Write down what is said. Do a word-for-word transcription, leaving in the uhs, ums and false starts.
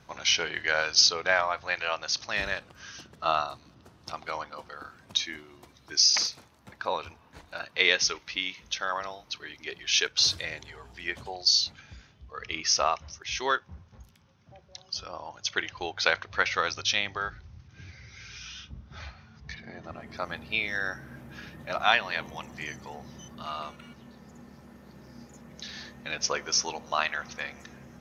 I want to show you guys. So now I've landed on this planet. Um, I'm going over to this, I call it an uh, A S O P terminal. It's where you can get your ships and your vehicles, or A S O P for short. So it's pretty cool because I have to pressurize the chamber. Okay, and then I come in here, and I only have one vehicle. Um, and it's like this little miner thing.